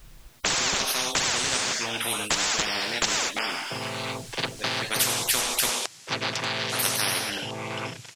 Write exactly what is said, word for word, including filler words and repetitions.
ลงทุนเล่น